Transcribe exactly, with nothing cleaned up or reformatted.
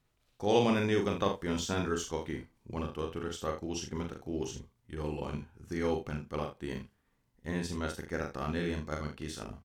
Kolmannen niukan tappion Sanders koki vuonna tuhatyhdeksänsataakuusikymmentäkuusi, jolloin The Open pelattiin ensimmäistä kertaa neljän päivän kisana.